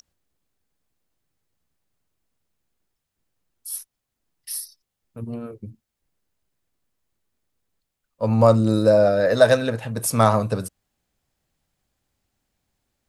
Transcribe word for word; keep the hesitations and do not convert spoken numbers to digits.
تمام. امال آه، ايه الاغاني اللي بتحب تسمعها وانت بتذاكر؟